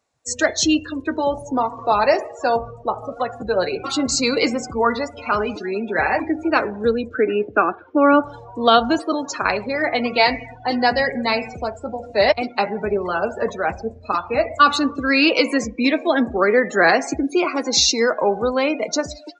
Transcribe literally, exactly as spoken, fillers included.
Stretchy, comfortable smock bodice, so lots of flexibility. Option two is this gorgeous Kelly Dream dress. You can see that really pretty soft floral. Love this little tie here, and again, another nice flexible fit, and everybody loves a dress with pockets. Option three is this beautiful embroidered dress. You can see it has a sheer overlay that just